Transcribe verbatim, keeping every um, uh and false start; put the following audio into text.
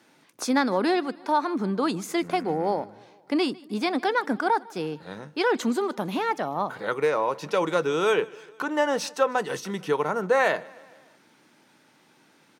지난 월요일부터 한 분도 있을 테고 음. 근데 이제는 끌 만큼 끌었지. 네? 일월 중순부터는 해야죠. 그래요 그래요. 진짜 우리가 늘 끝내는 시점만 열심히 기억을 하는데